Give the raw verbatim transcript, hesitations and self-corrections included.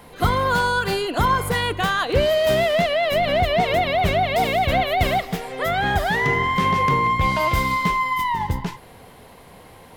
氷の世界